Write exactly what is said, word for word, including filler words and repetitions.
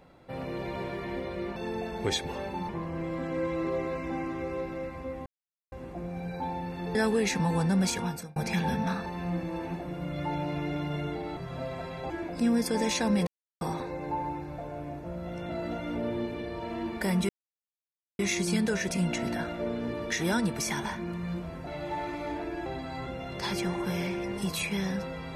为什么？知道为什么我那么喜欢坐摩天轮吗？因为坐在上面的时候，感觉时间都是静止的，只要你不下来，它就会一圈